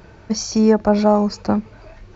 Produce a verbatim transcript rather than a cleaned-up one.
россия пожалуйста